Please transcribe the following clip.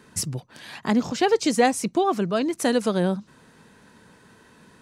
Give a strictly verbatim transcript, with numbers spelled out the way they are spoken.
אני חושבת שזה הסיפור, אבל בואי נצא לברר.